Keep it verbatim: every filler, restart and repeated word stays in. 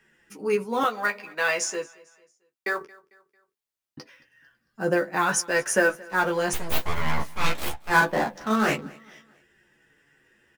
We've long recognized that there other aspects of adolescence at that time.